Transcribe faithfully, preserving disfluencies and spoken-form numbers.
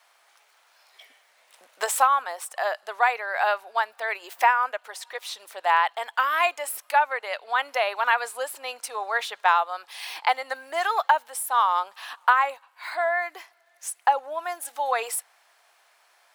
The psalmist, uh, the writer of one thirty, found a prescription for that, and I discovered it one day when I was listening to a worship album, and in the middle of the song, I heard a woman's voice